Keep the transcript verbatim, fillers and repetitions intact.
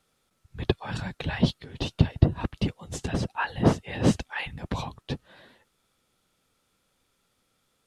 Mit eurer Gleichgültigkeit habt ihr uns das alles erst eingebrockt.